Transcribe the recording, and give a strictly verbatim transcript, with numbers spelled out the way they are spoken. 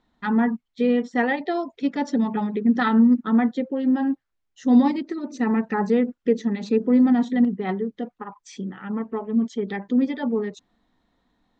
আমার যে স্যালারিটাও ঠিক আছে মোটামুটি, কিন্তু আম- আমার যে পরিমাণ সময় দিতে হচ্ছে আমার কাজের পেছনে, সেই পরিমাণ আসলে আমি ভ্যালুটা পাচ্ছি না। আমার প্রবলেম হচ্ছে এটা। আর তুমি যেটা বলেছো